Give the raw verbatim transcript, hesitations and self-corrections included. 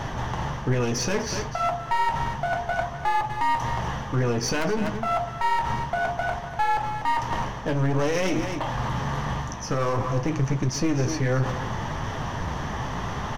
Relay six, relay seven, and relay eight. So I think if you can see this here,